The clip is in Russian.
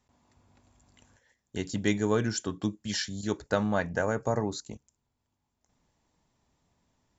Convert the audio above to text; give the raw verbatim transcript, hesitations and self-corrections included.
я тебе говорю что тупишь еб та мать давай по русски